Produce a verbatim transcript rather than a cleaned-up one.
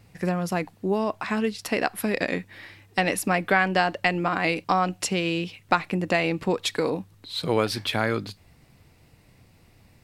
Because everyone was like, what? How did you take that photo? And it's my granddad and my auntie back in the day in Portugal. So as a child,